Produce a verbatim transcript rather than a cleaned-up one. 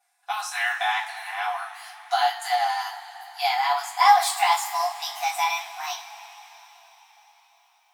I was there back in an hour. But, uh, yeah, that was, that was stressful because I didn't, like,